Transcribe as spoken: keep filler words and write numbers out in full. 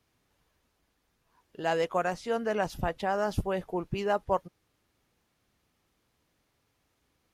La decoración de las fachadas fue esculpida por